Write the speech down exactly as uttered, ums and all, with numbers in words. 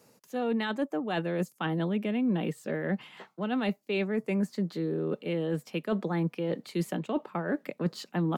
So now that the weather is finally getting nicer, one of my favorite things to do is take a blanket to Central Park, which I'm